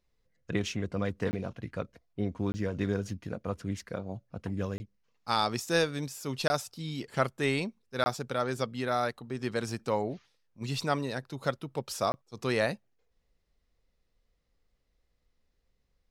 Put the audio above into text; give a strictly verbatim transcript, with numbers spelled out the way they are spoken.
riešime tam aj témy napríklad inklúzia, diverzity na pracoviskách a tak ďalej. A vy jste vím, součástí charty, která se právě zabírá jakoby diverzitou. Můžeš nám nějak tu chartu popsat, co to je?